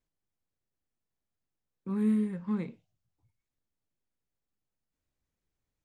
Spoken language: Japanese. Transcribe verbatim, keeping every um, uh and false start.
ええ、はい。